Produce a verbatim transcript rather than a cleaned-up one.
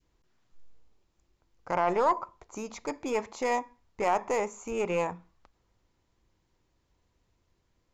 королек птичка певчая пятая серия